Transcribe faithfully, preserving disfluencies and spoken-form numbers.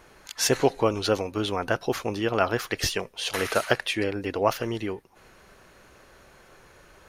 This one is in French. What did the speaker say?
C'est pourquoi nous avons besoin d'approfondir la réflexion sur l'état actuel des droits familiaux.